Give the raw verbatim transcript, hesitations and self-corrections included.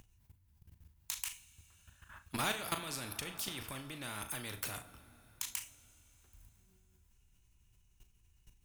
maayo amazon tokki fombina america